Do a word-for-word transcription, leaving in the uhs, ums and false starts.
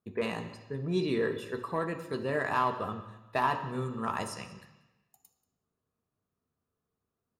band, The Meteors, recorded for their album Bad Moon Rising.